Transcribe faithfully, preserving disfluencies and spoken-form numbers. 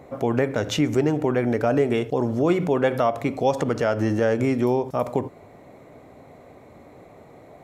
product अच्छी winning product निकालेंगे और वही प्रोडक्ट आपकी कॉस्ट बचा दी जाएगी जो आपको